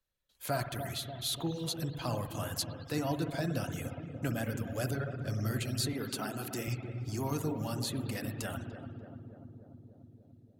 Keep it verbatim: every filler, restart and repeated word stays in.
Factories, schools, and power plants, they all depend on you. No matter the weather, emergency, or time of day, you're the ones who get it done.